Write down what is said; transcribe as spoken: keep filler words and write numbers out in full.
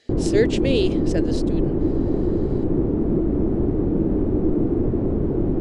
"Search me," said the student.